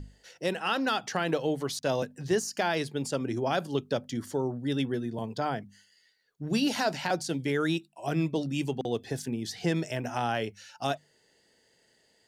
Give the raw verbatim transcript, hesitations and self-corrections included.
And I'm not trying to oversell it. This guy has been somebody who I've looked up to for a really, really long time. We have had some very unbelievable epiphanies, him and I, uh,